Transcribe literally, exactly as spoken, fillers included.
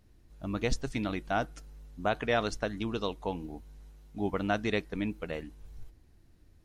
Amb aquesta finalitat, va crear l'Estat Lliure del Congo, governat directament per ell.